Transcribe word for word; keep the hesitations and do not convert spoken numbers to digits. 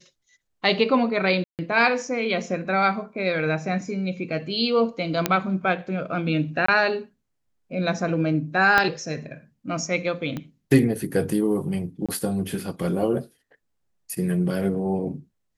hay que como que reinventarse y hacer trabajos que de verdad sean significativos, tengan bajo impacto ambiental, en la salud mental, etcétera. No sé qué opinas. Significativo, me gusta mucho esa palabra. Sin embargo,